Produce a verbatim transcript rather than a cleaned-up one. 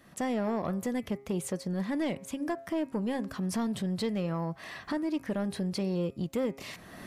맞아요. 언제나 곁에 있어주는 하늘 생각해보면 감사한 존재네요. 하늘이 그런 존재이듯